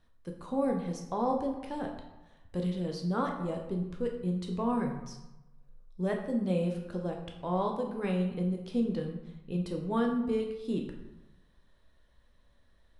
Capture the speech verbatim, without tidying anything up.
The corn has all been cut, but it has not yet been put into barns. Let the knave collect all the grain in the kingdom into one big heap,